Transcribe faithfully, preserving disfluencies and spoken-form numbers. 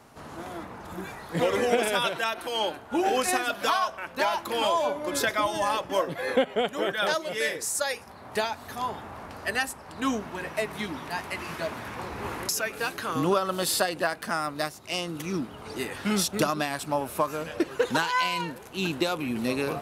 Go to who is hot dot com. who is hot dot com. Go check out all hot work. New Elevate Site dot com. And that's new with an N U, not N E W. Site dot com. New Element Site dot com. That's N U. Yeah. Dumbass motherfucker. Not N E W, nigga.